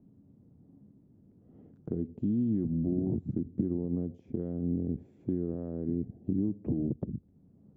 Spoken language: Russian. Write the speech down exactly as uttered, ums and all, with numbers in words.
Какие боссы первоначальные в Феррари? ютуб